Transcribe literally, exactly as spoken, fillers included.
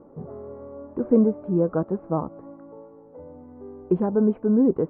Du findest hier Gottes Wort. Ich habe mich bemüht, es